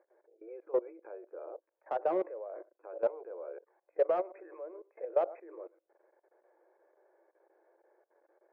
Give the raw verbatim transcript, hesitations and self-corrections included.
이솝이 달자, 자장대활, 자장대활, 제방필문, 제가필문.